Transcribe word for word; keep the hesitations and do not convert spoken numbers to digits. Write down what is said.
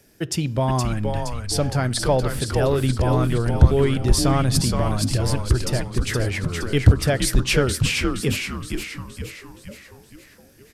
surety bond, bond, sometimes called a fidelity bond or employee dishonesty bond, doesn't protect the treasurer. It protects the church. If